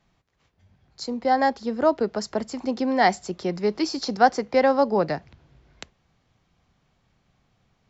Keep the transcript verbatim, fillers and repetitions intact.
чемпионат европы по спортивной гимнастике две тысячи двадцать первого года